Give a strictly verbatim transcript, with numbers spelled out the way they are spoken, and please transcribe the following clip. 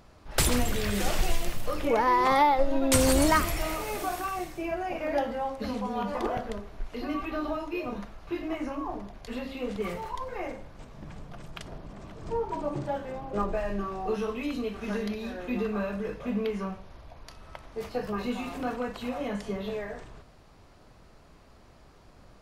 Voilà. See you later. Je n'ai plus d'endroit où vivre, plus de maison. Je suis S D F. Non, ben non. Aujourd'hui, je n'ai plus de lit, plus de meubles, plus de maison. J'ai juste ma voiture et un siège.